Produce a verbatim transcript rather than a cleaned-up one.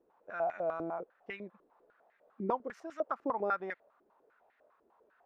uh, uh, quem não precisa estar formado em